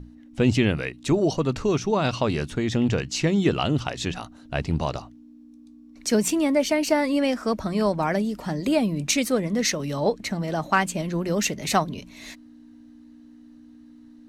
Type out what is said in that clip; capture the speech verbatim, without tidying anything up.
分析认为，九五后的特殊爱好也催生着千亿蓝海市场。来听报道。九七年的珊珊因为和朋友玩了一款恋与制作人的手游，成为了花钱如流水的少女。